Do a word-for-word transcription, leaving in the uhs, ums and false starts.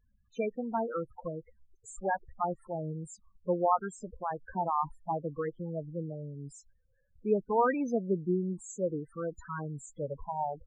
Shaken by earthquake, swept by flames, the water supply cut off by the breaking of the mains. The authorities of the doomed city for a time stood appalled.